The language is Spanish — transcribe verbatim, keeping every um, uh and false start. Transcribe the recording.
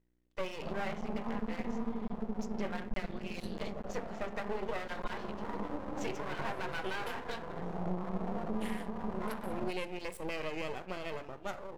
te iba a decir que tal vez llevarte a Will, se pusiste a Will de la mágica, sí, se van a dejar la mamá. Will ni le celebra el día de la madre a la mamá.